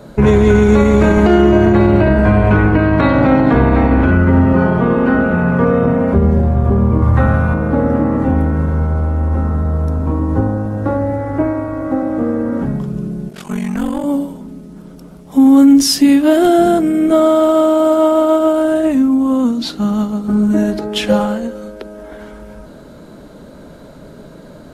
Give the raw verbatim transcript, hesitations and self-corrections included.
Once even I was a little child.